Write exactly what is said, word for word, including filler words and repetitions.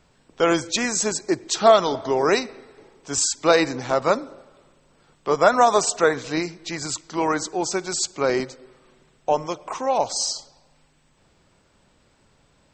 There is Jesus' eternal glory displayed in heaven, but then rather strangely, Jesus' glory is also displayed on the cross.